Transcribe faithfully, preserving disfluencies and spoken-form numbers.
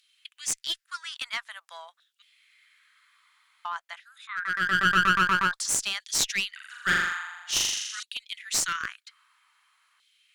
It was equally inevitable that her heart to stand the strain of broken in her side.